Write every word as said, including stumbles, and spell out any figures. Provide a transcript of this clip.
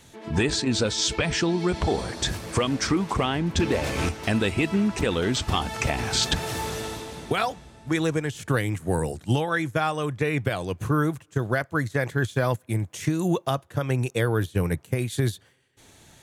This is a special report from True Crime Today and the Hidden Killers podcast. Well, we live in a strange world. Lori Vallow Daybell approved to represent herself in two upcoming Arizona cases.